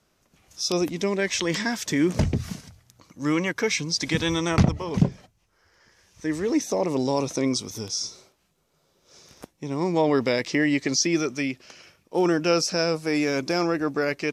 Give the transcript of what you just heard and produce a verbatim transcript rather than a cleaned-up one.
so that you don't actually have to ruin your cushions to get in and out of the boat. They've really thought of a lot of things with this. You know, while we're back here, you can see that the owner does have a uh, downrigger bracket